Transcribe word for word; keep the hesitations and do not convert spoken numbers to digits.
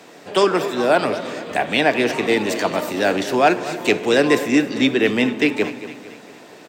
Todos los ciudadanos, también aquellos que tienen discapacidad visual, que puedan decidir libremente que